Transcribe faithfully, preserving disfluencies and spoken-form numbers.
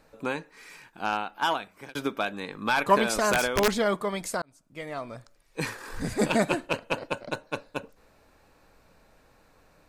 Uh, ale každopádne Mark Comic Sans, Sarov... používajú Comic Sans, geniálne.